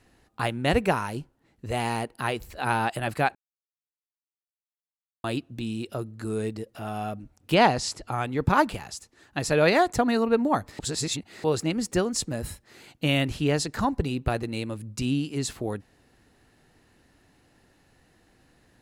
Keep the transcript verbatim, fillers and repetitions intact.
I met a guy that I, uh, and I've got, might be a good um, guest on your podcast. I said, oh yeah, tell me a little bit more. Well, his name is Dylan Smith, and he has a company by the name of D is for